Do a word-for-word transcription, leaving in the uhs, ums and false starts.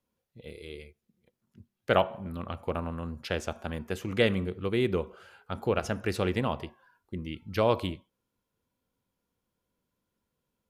E però non ancora non non c'è esattamente. Sul gaming lo vedo ancora sempre i soliti noti, quindi giochi